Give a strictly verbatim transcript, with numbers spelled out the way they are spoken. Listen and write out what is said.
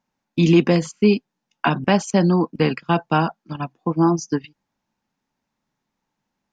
Il est basé à Bassano del Grappa dans la province de Viterbo.